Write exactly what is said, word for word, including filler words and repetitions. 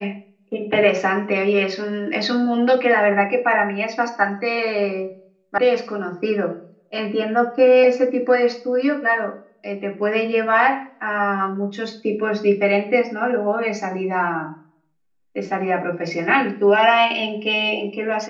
Qué interesante, oye, es un, es un mundo que la verdad que para mí es bastante, bastante desconocido. Entiendo que ese tipo de estudio, claro, eh, te puede llevar a muchos tipos diferentes, ¿no? Luego de salida, de salida profesional. ¿Tú ahora en qué, en qué lo has